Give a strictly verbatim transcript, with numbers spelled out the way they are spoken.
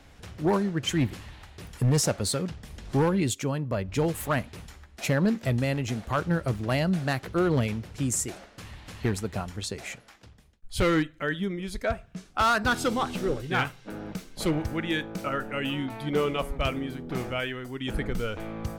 Rory Retrieve. In this episode, Rory is joined by Joel Frank, Chairman and Managing Partner of Lamb McErlane P C. Here's the conversation. So, are you a music guy? Uh, not so much, really. No. Yeah. So, what do you are? Are you? Do you know enough about music to evaluate? What do you think of the